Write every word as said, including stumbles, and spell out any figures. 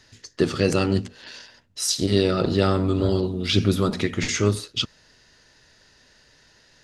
des vrais amis. Si euh, il y a un moment où j'ai besoin de quelque chose,